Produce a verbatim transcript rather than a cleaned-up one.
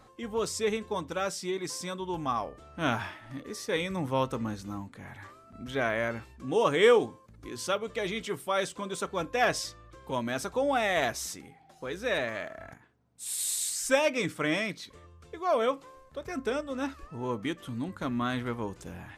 e você reencontrasse ele sendo do mal. Ah, esse aí não volta mais não, cara. Já era. Morreu! E sabe o que a gente faz quando isso acontece? Começa com S. Pois é. Segue em frente. Igual eu. Tô tentando, né? O Obito nunca mais vai voltar.